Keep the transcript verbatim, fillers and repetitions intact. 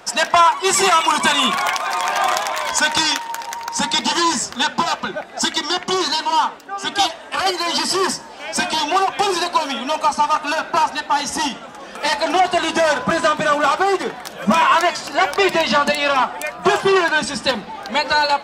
Ce n'est pas ici en Mauritanie. Ce qui, ce qui divise les peuples, ce qui méprise les Noirs, ce qui règne l'injustice, ce qui monopolise l'économie. Ils n'ont qu'à savoir que leur place n'est pas ici. Et que notre leader, le président Ben Abdullah Abeid, va avec l'appui des gens de l'Iran défier le système. Maintenant, la